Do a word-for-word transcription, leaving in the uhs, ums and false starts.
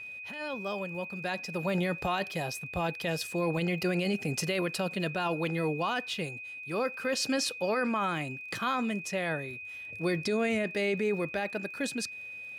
Hello and welcome back to the When You're Podcast, the podcast for when you're doing anything. Today we're talking about when you're watching Your Christmas or Mine commentary. We're doing it, baby. We're back on the Christmas.